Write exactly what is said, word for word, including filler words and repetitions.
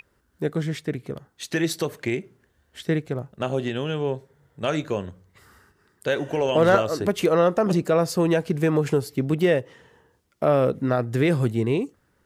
Jakože čtyři kila. čtyři stovky? čtyři kila. Na hodinu nebo na výkon? To je úkolová mzda. Počkej, ona nám tam říkala, jsou nějaké dvě možnosti. Buď je uh, na dvě hodiny,